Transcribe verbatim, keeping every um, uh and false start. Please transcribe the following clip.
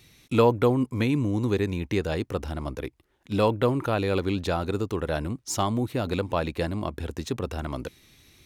Lockdown May മൂന്ന് വരെ നീട്ടിയതായി പ്രധാനമന്ത്രി. ലോക്ഡൗൺ കാലയളവിൽ ജാഗ്രത തുടരാനും സാമൂഹ്യ അകലം പാലിക്കാനും അഭ്യർത്ഥിച്ച് പ്രധാനമന്ത്രി